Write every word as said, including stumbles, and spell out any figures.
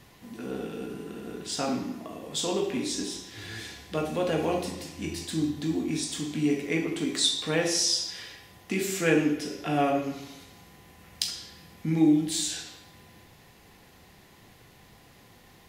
uh, some uh, solo pieces. But what I wanted it to do is to be able to express different um, moods